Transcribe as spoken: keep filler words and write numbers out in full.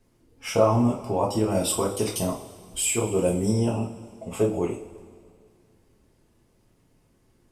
Charme pour attirer à soi quelqu'un, sûr de la myrrhe qu'on fait brûler.